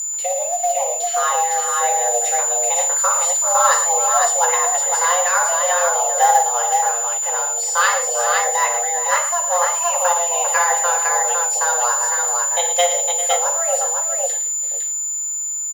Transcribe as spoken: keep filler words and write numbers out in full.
tuning the entire friggin' truck. And it cost a lot. Because what happened is I had already done it on, you know, signs and rear back and rear. And I thought, well, hey, if I do the entire truck, I would sound like, sound like. And it didn't. And for what reason? What reason?